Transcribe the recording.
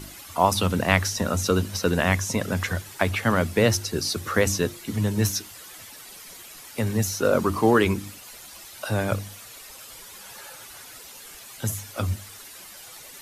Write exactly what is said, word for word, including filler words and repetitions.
also have an accent, a southern, southern accent, and I try, I try my best to suppress it. Even in this, in this uh, recording, uh, a,